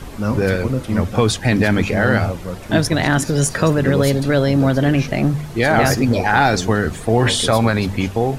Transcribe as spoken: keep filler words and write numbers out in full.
the you know post-pandemic era. I was going to ask if this COVID related really more than anything. Yeah, I think it has, where it forced so many people